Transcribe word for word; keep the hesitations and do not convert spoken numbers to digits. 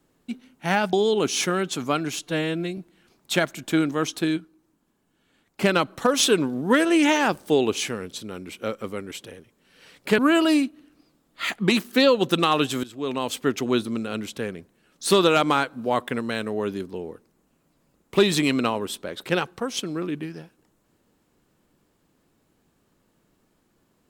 have full assurance of understanding? Chapter two and verse two. Can a person really have full assurance of understanding? Can really be filled with the knowledge of his will and all spiritual wisdom and understanding, so that I might walk in a manner worthy of the Lord, pleasing him in all respects? Can a person really do that?